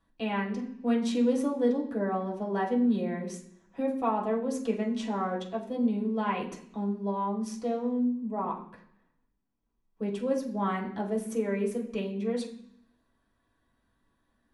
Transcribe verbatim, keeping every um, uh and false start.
And when she was a little girl of eleven years, her father was given charge of the new light on Longstone Rock, which was one of a series of dangerous